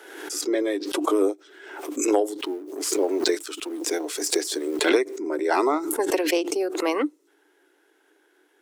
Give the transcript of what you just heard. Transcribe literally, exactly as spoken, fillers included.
сменя и тук новото основно действащо лице в естествен интелект, Мариана. Здравейте и от мен.